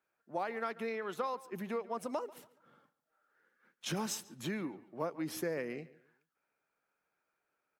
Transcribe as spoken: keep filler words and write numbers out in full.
why you're not getting any results if you do it once a month. Just do what we say